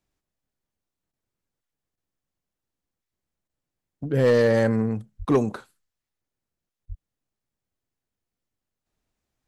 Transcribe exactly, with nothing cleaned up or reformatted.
Ehm, Clunk.